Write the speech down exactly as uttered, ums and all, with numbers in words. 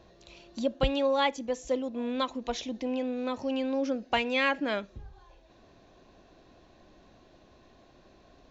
я поняла тебя салют нахуй пошлю ты мне нахуй не нужен понятно